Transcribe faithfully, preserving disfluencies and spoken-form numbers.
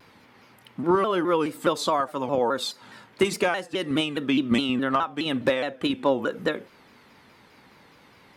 Really, really feel sorry for the horse. These guys didn't mean to be mean. They're not being bad people. They're